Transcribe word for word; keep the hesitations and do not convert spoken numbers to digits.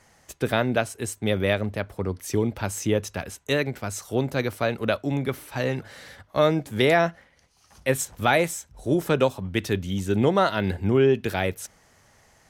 dran, das ist mir während der Produktion passiert. Da ist irgendwas runtergefallen oder umgefallen. Und wer es weiß, rufe doch bitte diese Nummer an null drei